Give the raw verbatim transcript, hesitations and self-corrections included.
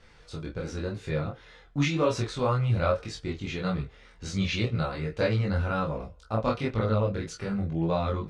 coby prezident Fiala, užíval sexuální hrátky s pěti ženami, z níž jedna je tajně nahrávala a pak je prodala britskému bulváru